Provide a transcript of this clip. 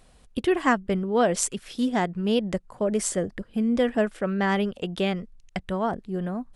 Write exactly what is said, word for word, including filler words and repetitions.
It would have been worse if he had made the codicil to hinder her from marrying again at all, you know.